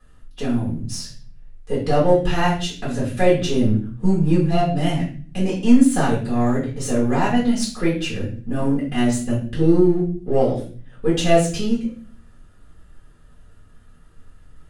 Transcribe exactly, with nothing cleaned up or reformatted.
Jones, the double patch of the Fred Jim whom you have met. And the inside guard is a ravenous creature known as the Blue Wolf, which has teeth